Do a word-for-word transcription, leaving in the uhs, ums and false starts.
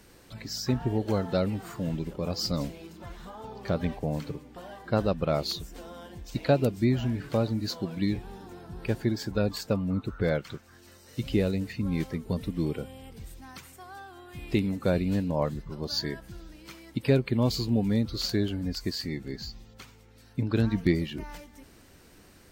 que sempre vou guardar no fundo do coração. Cada encontro, cada abraço e cada beijo me fazem descobrir que a felicidade está muito perto e que ela é infinita enquanto dura. Tenho um carinho enorme por você e quero que nossos momentos sejam inesquecíveis. E um grande beijo